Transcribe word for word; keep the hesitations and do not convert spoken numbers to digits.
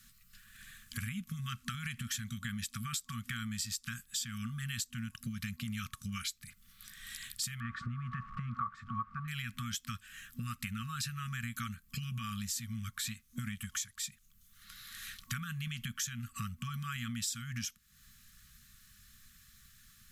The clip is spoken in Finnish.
Riippumatta yrityksen kokemista vastoinkäymisistä se on menestynyt kuitenkin jatkuvasti. Cemex nimitettiin kaksituhattaneljätoista latinalaisen Amerikan globaalisimmaksi yritykseksi. Tämän nimityksen antoi Miamiissa Yhdysvalloissa